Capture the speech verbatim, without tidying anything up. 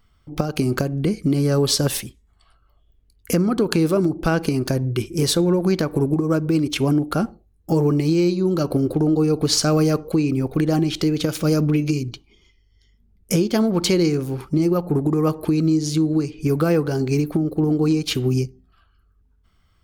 paaka enkadde n'eyawo Safi. Emmotoka eva mu paaka enkadde esobola okuyita ku luguudo lwa Ben Kiwanuka olwo ne yeeyunga ku nkulungo y'oku ssaawa ya Queen okuliraana ekitebe kya Fire Brigade. Eyitamu butereevu n'egwa ku luguudo lwa Queen's Way yogayoga ng'eri ku nkulungo y'Ekibuye.